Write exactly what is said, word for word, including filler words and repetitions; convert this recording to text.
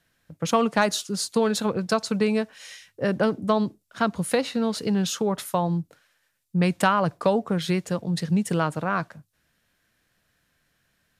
persoonlijkheidsstoornissen, dat soort dingen. Uh, dan, dan gaan professionals in een soort van metalen koker zitten om zich niet te laten raken.